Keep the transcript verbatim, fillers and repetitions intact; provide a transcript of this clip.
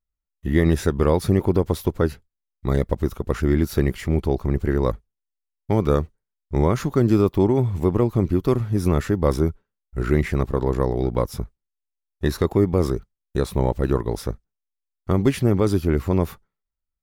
Я не собирался никуда поступать. Моя попытка пошевелиться ни к чему толком не привела. О да, вашу кандидатуру выбрал компьютер из нашей базы. Женщина продолжала улыбаться. Из какой базы? Я снова подергался. Обычная база телефонов.